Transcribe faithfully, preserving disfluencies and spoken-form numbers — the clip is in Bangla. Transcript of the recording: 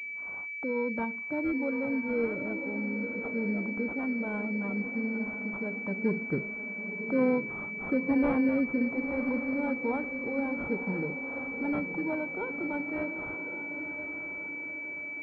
তো ডাক্তারই বললেন যে এরকম কিছু মেডিটেশন বা মাইন্ডফুলনেস কিছু একটা করতে। তো সেখানে আমি ওই সেন্টারটায় ভর্তি হওয়ার পর ওরা শেখালো। মানে কি বলতো তোমাকে